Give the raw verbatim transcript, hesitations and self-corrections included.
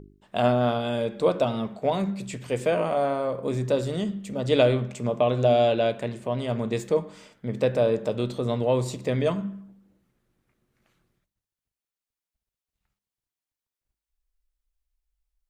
Euh, toi, tu as un coin que tu préfères euh, aux États-Unis? Tu m'as dit là, tu m'as parlé de la, la Californie à Modesto, mais peut-être tu as, d'autres endroits aussi que tu aimes bien?